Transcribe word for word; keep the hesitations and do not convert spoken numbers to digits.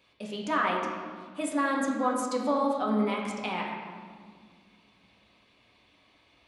If he died, his lands would once devolve on the next heir.